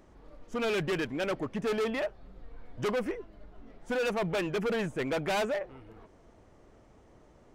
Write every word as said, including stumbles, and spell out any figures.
su ne la déedéet nga ne ko quitter les lieux jóge fi su ne dafa bañ dafa résister nga gazé